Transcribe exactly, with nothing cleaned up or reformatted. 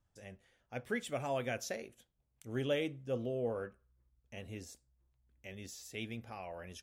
And I preached about how I got saved, relayed the Lord and his and his saving power and his